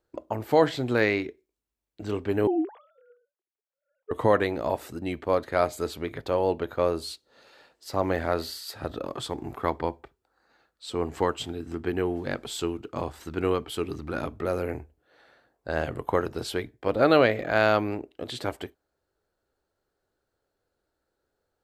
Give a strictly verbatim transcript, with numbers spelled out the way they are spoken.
Unfortunately, there'll be no recording of the new podcast this week at all because Sammy has had something crop up. So unfortunately, there'll be no episode of there'll be no episode of the Blethering uh, recorded this week. But anyway, um, I just have to